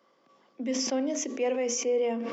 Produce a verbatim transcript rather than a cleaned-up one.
бессонница первая серия